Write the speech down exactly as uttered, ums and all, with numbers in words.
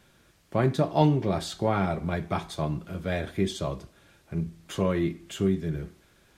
Faint o onglau sgwâr mae baton y ferch isod yn troi trwyddyn nhw?